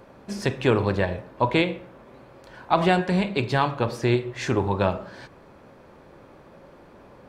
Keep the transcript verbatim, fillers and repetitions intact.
Secure हो जाए। Okay, अब जानते हैं एग्ज़ाम कब से शुरू होगा।